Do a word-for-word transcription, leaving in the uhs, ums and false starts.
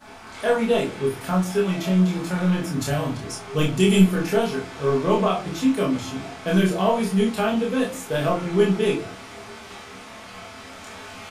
Every day, with constantly changing tournaments and challenges, like digging for treasure or a robot Pachinko machine. And there's always new timed events that help you win big.